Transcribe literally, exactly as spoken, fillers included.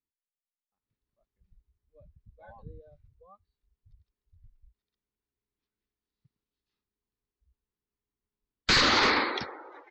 Fucking what? Back box. of the uh, box.